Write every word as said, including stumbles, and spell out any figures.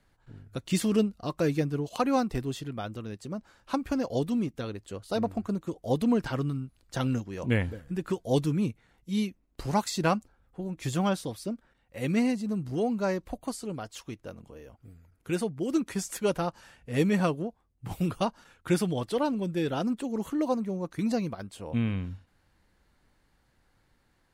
그러니까 기술은 아까 얘기한 대로 화려한 대도시를 만들어냈지만 한편에 어둠이 있다 그랬죠. 사이버펑크는 그 어둠을 다루는 장르고요. 네. 근데 그 어둠이 이 불확실함 혹은 규정할 수 없음, 애매해지는 무언가에 포커스를 맞추고 있다는 거예요. 음. 그래서 모든 퀘스트가 다 애매하고 뭔가 그래서 뭐 어쩌라는 건데 라는 쪽으로 흘러가는 경우가 굉장히 많죠. 음.